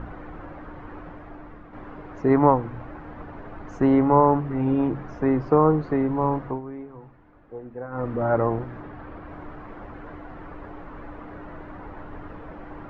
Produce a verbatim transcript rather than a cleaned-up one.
Simón, Simón, y si soy Simón, tu hijo, el gran varón.